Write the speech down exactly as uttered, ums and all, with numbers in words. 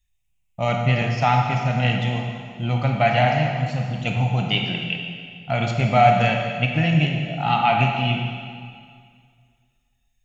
और फिर शाम के समय जो लोकल बाज़ार है उन सब जगहों को देख लेंगे और उसके बाद निकलेंगे आगे की